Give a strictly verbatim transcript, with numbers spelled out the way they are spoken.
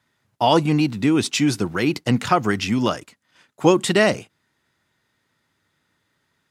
All you need to do is choose the rate and coverage you like. Quote today.